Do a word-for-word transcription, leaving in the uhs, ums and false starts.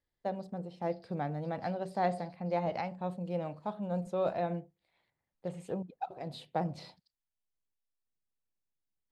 da muss man sich halt kümmern. Wenn jemand anderes da ist, dann kann der halt einkaufen gehen und kochen und so. Ähm, das ist irgendwie auch entspannt.